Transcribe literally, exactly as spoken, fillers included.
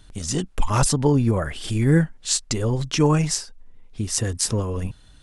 "Is it possible you are here still, Joyce?" he said slowly.